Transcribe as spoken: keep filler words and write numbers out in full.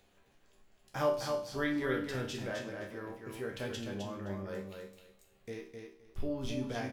helps helps bring your attention back. Like if your if your attention is wandering, like it it pulls you back